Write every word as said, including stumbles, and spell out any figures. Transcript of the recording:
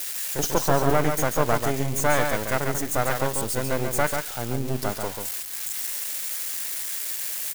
Eusko Jaurlaritzako bakegintza eta elkarbizitzarako zuzendaritzak agindutako.